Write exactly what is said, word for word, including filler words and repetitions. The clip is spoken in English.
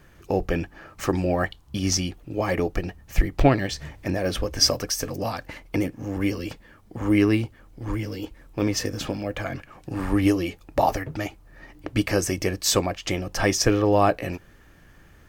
open for more easy, wide open three-pointers, and that is what the Celtics did a lot. And it really, really, really, let me say this one more time, really bothered me because they did it so much. Daniel Theis did it a lot, and